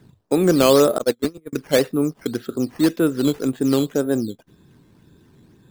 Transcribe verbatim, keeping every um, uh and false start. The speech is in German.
ungenaue, aber gängige Bezeichnung für differenzierte Sinnesempfindungen verwendet.